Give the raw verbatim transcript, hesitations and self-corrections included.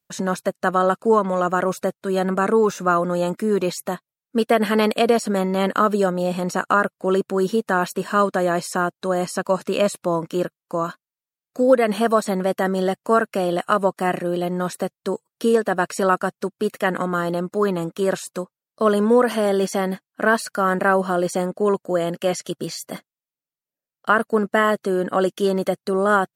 nostettavalla kuomulla varustettujen barouche-vaunujen kyydistä, miten hänen edesmenneen aviomiehensä arkku lipui hitaasti hautajaissaattueessa kohti Espoon kirkkoa. Kuuden hevosen vetämille korkeille avokärryille nostettu, kiiltäväksi lakattu pitkänomainen puinen kirstu oli murheellisen, raskaan rauhallisen kulkueen keskipiste. Arkun päätyyn oli kiinnitetty laatti,